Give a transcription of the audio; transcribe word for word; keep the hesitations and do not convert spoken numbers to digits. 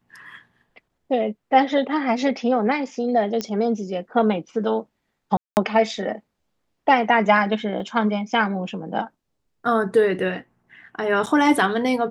对，但是他还是挺有耐心的，就前面几节课每次都开始带大家就是创建项目什么的。嗯，对对。哎呦，后来咱们那个